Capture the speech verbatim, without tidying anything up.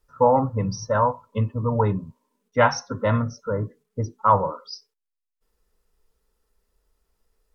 thrown himself into the wind just to demonstrate his powers.